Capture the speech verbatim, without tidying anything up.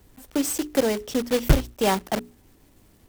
Pwysigrwydd cydweithrediad ar